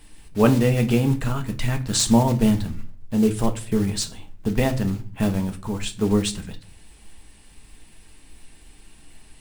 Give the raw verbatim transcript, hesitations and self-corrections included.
One day a gamecock attacked a small bantam, and they fought furiously, the bantam having, of course, the worst of it.